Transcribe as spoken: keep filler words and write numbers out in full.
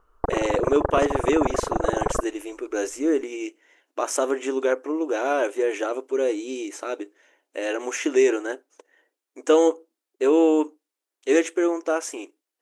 É, o meu pai viveu isso, né? Antes dele vir pro Brasil, ele passava de lugar para lugar, viajava por aí, sabe? Era mochileiro, né? Então, eu, eu ia te perguntar assim.